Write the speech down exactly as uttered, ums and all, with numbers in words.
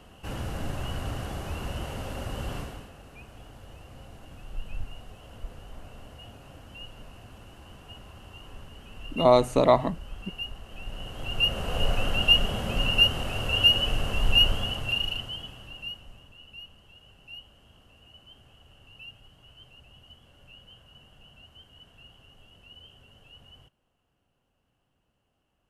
اه الصراحة.